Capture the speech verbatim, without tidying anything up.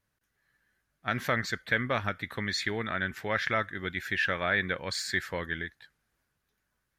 Anfang September hat die Kommission einen Vorschlag über die Fischerei in der Ostsee vorgelegt.